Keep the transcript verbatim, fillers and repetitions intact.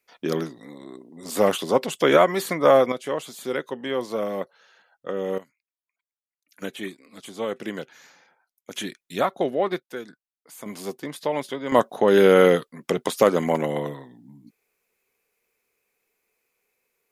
Je li, zašto? Zato što ja mislim da, znači ovo što si rekao bio za, uh, znači, znači za ovaj primjer, znači ja kao voditelj sam za tim stolom s ljudima koje, pretpostavljam ono,